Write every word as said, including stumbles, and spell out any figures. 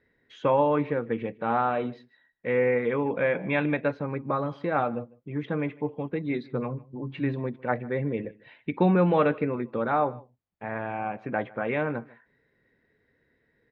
soja, vegetais. É, eu, é, minha alimentação é muito balanceada, justamente por conta disso, que eu não utilizo muito carne vermelha. E como eu moro aqui no litoral, é, cidade praiana,